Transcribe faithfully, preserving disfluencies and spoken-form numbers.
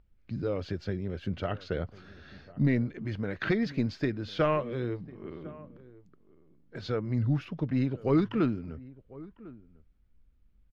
gider at sætte sig ind i, hvad syntaks er. Men hvis man er kritisk indstillet, så... Øh, øh, altså, min hustru kan blive helt rødglødende.